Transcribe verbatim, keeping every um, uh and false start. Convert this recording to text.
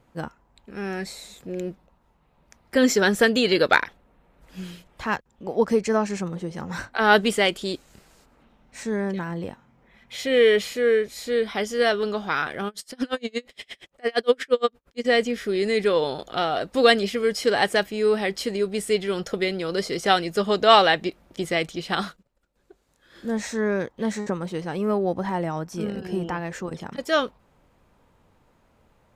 嗯嗯，更喜欢三 D 这个吧。他我可以知道是什么学校吗？啊、呃、，B C I T 是哪里啊？是是是，还是在温哥华？然后相当于大家都说 B C I T 属于那种呃，不管你是不是去了 S F U 还是去了 U B C 这种特别牛的学校，你最后都要来 B B C I T 上。那是那是什么学校？因为我不太了解，嗯、可以大概说一下吗？它叫